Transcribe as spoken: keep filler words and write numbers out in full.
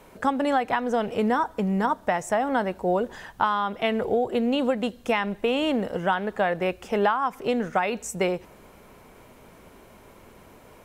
company like Amazon इन्ना इन्ना पैसा है उन्होंने कोल एंड वो इन्नी वड्डी कैंपेन रन कर दे खिलाफ इन राइट्स दे